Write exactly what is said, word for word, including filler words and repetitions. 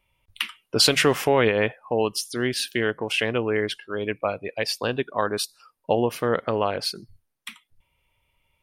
The central foyer holds three spherical chandeliers created by the Icelandic artist Ólafur Eliasson.